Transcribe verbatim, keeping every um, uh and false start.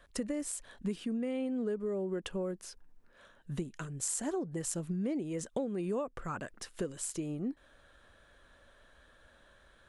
To this, the humane liberal retorts, "The unsettledness of many is only your product, Philistine."